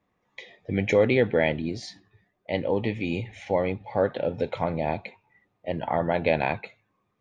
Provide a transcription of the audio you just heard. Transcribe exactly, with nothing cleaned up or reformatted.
The majority are brandies and eau-de-vie, forming part of the Cognac and Armagnac.